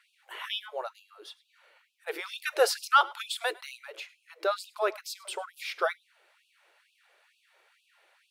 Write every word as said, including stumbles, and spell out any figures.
have one of those. And if you look at this, it's not boost mint damage. It does look like it's some sort of strike.